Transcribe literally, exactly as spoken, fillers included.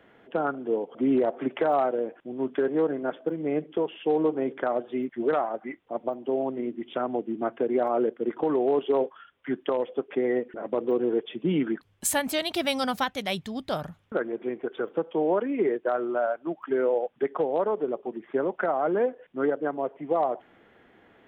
di applicare un ulteriore inasprimento solo nei casi più gravi, abbandoni diciamo di materiale pericoloso piuttosto che abbandoni recidivi. Sanzioni che vengono fatte dai tutor? Dagli agenti accertatori e dal nucleo decoro della polizia locale. Noi abbiamo attivato